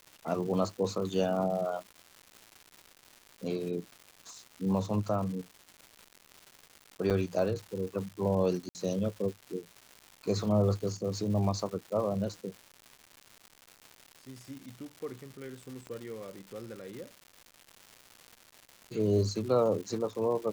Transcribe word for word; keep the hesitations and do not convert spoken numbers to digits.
algunas cosas ya eh, no son tan prioritarias. Por ejemplo, el diseño creo que, que es una de las que está siendo más afectada en esto. Sí, sí. ¿Y tú, por ejemplo, eres un usuario habitual de la I A? Eh, sí, la, sí la suelo